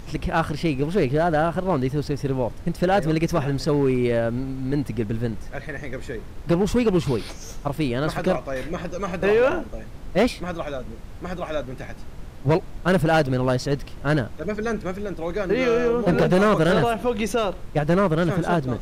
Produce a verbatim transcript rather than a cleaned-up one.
لك اخر شيء قبل شوي هذا اخر راوند يسوي سي ريبورت كنت في الادمن لقيت واحد مسوي منتقل بالفنت الحين الحين قبل شيء قبل شوي قبل شوي حرفيا انا فكرت طيب ما حد ما حد أيوة. راح طيب ايش ما حد راح الادمن ما حد راح الادمن تحت والله انا في الادمن الله يسعدك انا ما في الانت ما في الانت روقان ايوه ايوه قاعد اناظر انا فوق يسار قاعد اناظر انا في الادمن